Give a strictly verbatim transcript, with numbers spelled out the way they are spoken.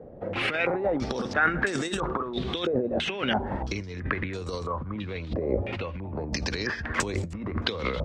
férrea importante de los productores de la zona. En el periodo dos mil veinte a dos mil veintitrés fue director